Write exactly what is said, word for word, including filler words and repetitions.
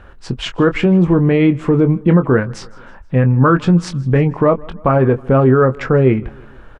Subscriptions were made for the immigrants, and merchants bankrupt by the failure of trade.